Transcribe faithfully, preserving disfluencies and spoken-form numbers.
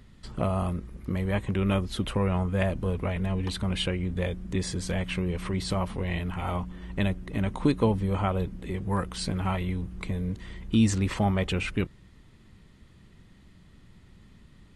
Um, maybe I can do another tutorial on that, but right now we're just going to show you that this is actually a free software and how, in a, in a quick overview, how it, it works and how you can easily format your script.